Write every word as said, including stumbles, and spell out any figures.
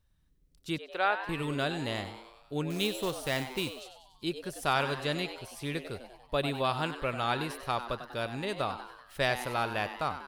चित्रा थिरुन्नल ने उन्नी सौ सैंती च इक सार्वजनिक सिड़क परिवहन प्रणाली स्थापत करने दा फैसला लैता।